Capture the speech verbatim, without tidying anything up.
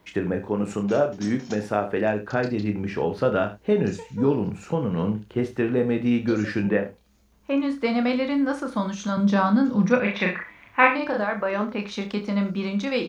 Geliştirme konusunda büyük mesafeler kaydedilmiş olsa da henüz yolun sonunun kestirilemediği görüşünde. Henüz denemelerin nasıl sonuçlanacağının ucu açık. Her ne kadar BioNTech şirketinin birinci ve